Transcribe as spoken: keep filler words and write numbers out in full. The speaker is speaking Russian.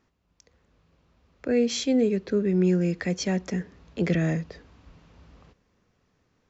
поищи на ютубе милые котята играют